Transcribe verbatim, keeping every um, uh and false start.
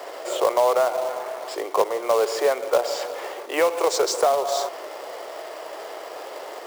Sonora cinco mil novecientos y otros estados.